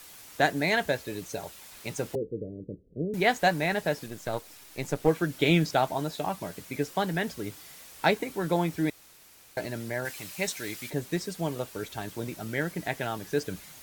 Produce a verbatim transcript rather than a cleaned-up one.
that manifested itself in support for Donald Trump. Yes, that manifested itself in support for GameStop on the stock market, because fundamentally, I think we're going through in American history because this is one of the first times when the American economic system